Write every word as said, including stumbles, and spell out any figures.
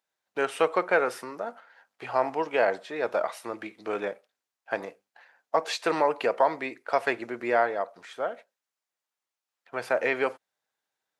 Ve sokak arasında bir hamburgerci ya da aslında bir böyle, hani, atıştırmalık yapan bir kafe gibi bir yer yapmışlar. Mesela ev yap